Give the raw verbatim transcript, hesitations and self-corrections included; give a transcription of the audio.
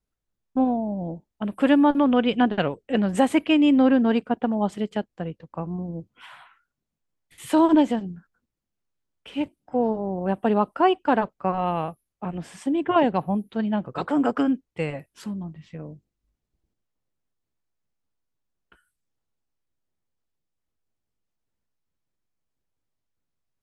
もう、あの、車の乗り、なんだろう、あの、座席に乗る乗り方も忘れちゃったりとか、もう、そうなんじゃん。結構、やっぱり若いからか、あの、進み具合が本当になんかガクンガクンって、そうなんですよ。